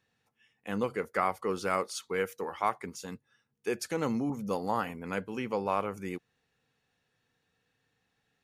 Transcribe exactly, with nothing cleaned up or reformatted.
And look, if Goff goes out, Swift or Hawkinson, it's going to move the line. And I believe a lot of the